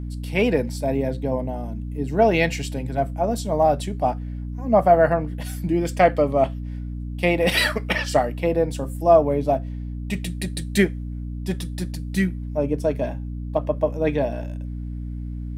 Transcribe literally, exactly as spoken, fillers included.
cadence that he has going on is really interesting, because I've I listened to a lot of Tupac. I don't know if I've ever heard him do this type of uh, cadence, sorry, cadence or flow where he's like do do do do do do do do do, like it's like a like a